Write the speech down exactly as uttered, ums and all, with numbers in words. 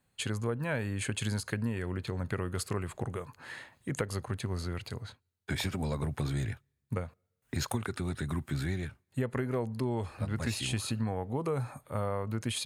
через два дня, и еще через несколько дней я улетел на первые гастроли в Курган. И так закрутилось, завертелось. То есть это была группа «Звери»? Да. И сколько ты в этой группе «Звери»? Я проиграл до две тысячи седьмого года. А в две тысячи